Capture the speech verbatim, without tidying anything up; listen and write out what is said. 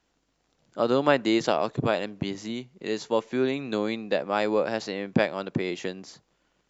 although my days are occupied and busy it is fulfilling knowing that my work has an impact on the patients